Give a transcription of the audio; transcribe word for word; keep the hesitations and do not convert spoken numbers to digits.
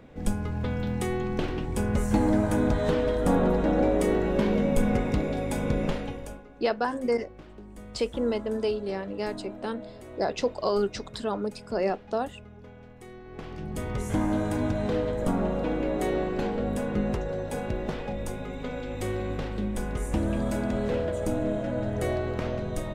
Ya ben de çekinmedim değil yani gerçekten. Ya çok ağır, çok travmatik hayatlar.